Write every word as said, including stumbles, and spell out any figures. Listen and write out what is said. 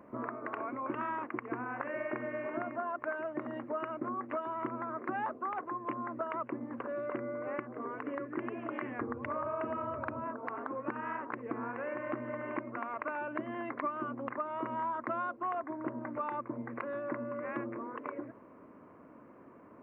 Quando nasce a areia da pele, quando passa, todo mundo a piseia. Quando eu vinha do morro, quando nasce a areia da pele, quando passa, todo mundo a piseia.